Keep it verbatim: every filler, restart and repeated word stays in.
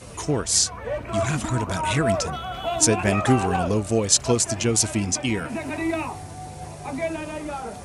Of course, you have heard about Harrington, said Vancouver in a low voice close to Josephine's ear.